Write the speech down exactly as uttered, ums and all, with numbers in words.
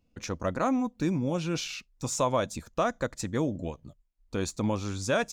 программу, ты можешь тасовать их так, как тебе угодно. То есть ты можешь взять